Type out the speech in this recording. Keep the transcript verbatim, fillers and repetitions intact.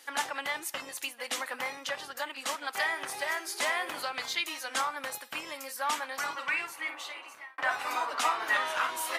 I'm like Eminem, spitting the speech they don't recommend. Judges are gonna be holding up tens, tens, tens. I'm in Shady's anonymous, the feeling is ominous. Will the real Slim Shady stand up from all the commoners? I'm Slim